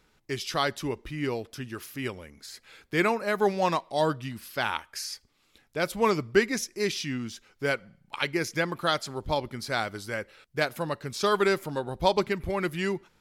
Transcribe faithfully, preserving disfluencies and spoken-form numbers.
is try to appeal to your feelings. They don't ever want to argue facts. That's one of the biggest issues that I guess Democrats and Republicans have, is that that from a conservative, from a Republican point of view,